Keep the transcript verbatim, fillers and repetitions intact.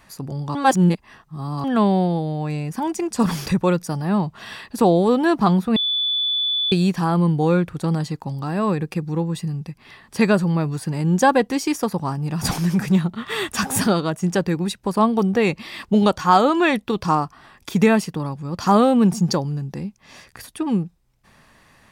그래서 뭔가 맛있네. 아, 의 상징처럼 돼버렸잖아요. 그래서 어느 방송에 이 다음은 뭘 도전하실 건가요? 이렇게 물어보시는데 제가 정말 무슨 엔잡의 뜻이 있어서가 아니라 저는 그냥 작사가가 진짜 되고 싶어서 한 건데 뭔가 다음을 또 다 기대하시더라고요. 다음은 진짜 없는데. 그래서 좀